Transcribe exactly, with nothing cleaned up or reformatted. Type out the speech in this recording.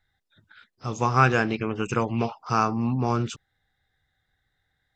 अब वहां जाने का मैं सोच रहा हूँ। मौ- हाँ, मॉनसून